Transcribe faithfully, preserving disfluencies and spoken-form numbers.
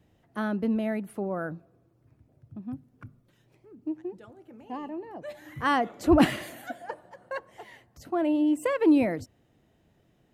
Um, been married for, mm-hmm. Don't look at me. I don't know. Uh, tw- twenty-seven years.